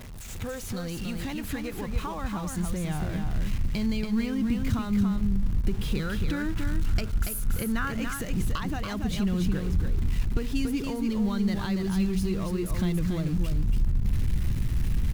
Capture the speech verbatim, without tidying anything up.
personally, you kind of forget what powerhouses they are, and they really become the character. And not, I thought Al Pacino was great, but he's the only one that I was usually always kind of like